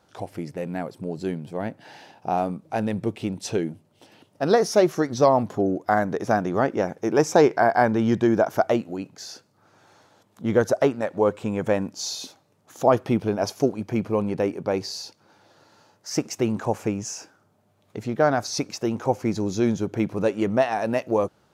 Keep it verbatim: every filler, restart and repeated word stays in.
coffees then, now it's more Zooms, right? Um, and then book in two. And let's say, for example, and it's Andy, right? Yeah. Let's say, uh, Andy, you do that for eight weeks. You go to eight networking events, five people in, that's forty people on your database, sixteen coffees. If you go and have sixteen coffees or Zooms with people that you met at a network,